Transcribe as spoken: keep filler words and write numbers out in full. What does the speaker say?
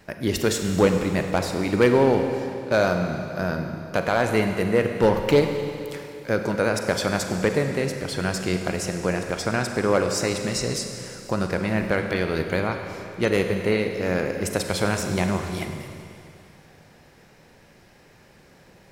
Y esto es un buen primer paso. Y luego um, um, tratarás de entender por qué uh, contratas personas competentes, personas que parecen buenas personas, pero a los seis meses, cuando termina el periodo de prueba, ya de repente uh, estas personas ya no rinden.